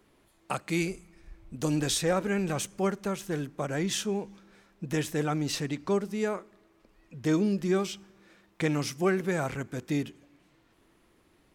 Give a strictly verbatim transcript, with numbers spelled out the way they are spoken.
Aquí, donde se abren las puertas del paraíso desde la misericordia de un Dios que nos vuelve a repetir: